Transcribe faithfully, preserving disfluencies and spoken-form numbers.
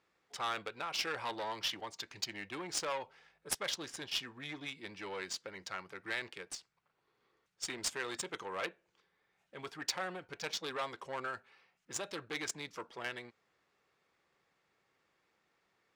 time, but not sure how long she wants to continue doing so, especially since she really enjoys spending time with her grandkids. Seems fairly typical, right? And with retirement potentially around the corner, is that their biggest need for planning?